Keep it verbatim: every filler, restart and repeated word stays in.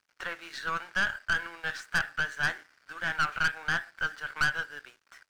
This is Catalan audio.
Trebisonda en un estat vassall durant el regnat del germà de David.